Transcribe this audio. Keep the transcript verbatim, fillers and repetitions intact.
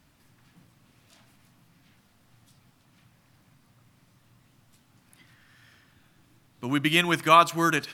But we begin with God's word at